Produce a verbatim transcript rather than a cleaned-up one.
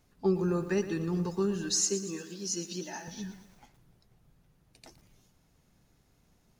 englobait de nombreuses seigneuries et villages.